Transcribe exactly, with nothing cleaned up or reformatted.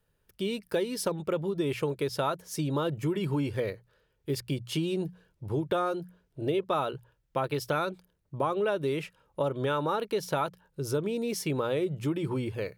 की कई संप्रभु देशों के साथ सीमा जुड़ी हुई है, इसकी चीन, भूटान, नेपाल, पाकिस्तान, बांग्लादेश और म्यांमार के साथ ज़मीनी सीमाएँ जुड़ी हुई हैं।